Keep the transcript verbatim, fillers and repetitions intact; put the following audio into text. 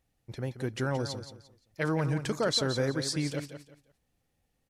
and to make good journalism. Everyone who took our survey received a